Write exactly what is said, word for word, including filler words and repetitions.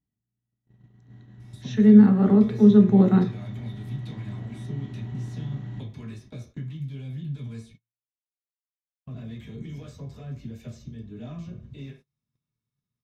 Ширина ворот у забора. Pour l'espace public de la ville de Bressuire. Avec une voie centrale qui va faire six mètres de large et